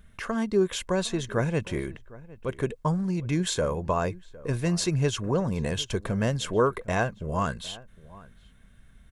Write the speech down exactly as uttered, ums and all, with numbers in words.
tried to express his gratitude, but could only do so by evincing his willingness to commence work at once.